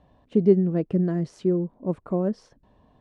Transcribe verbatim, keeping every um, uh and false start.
She didn't recognize you, of course.